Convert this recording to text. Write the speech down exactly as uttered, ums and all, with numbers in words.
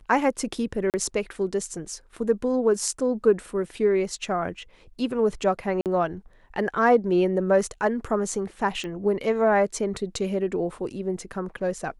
I had to keep at a respectful distance, for the bull was still good for a furious charge, even with Jock hanging on, and eyed me in the most unpromising fashion whenever I attempted to head it off or even to come close up.